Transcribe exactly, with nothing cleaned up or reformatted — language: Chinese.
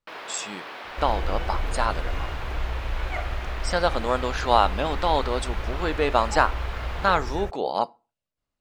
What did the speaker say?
去道德绑架的人吗？现在很多人都说啊，没有道德就不会被绑架。那如果